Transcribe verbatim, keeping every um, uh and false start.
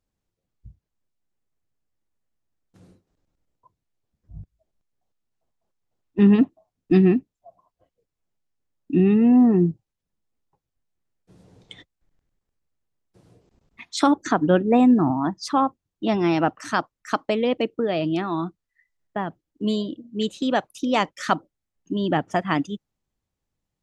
อือฮึอือฮึอืมชอบขับรถเล่นเหรอชอบยังไงอะแบบขับขับไปเรื่อยไปเปื่อยอย่างเงี้ยเหรอแบบมีมีที่แบบที่อยากขับมีแบบสถานที่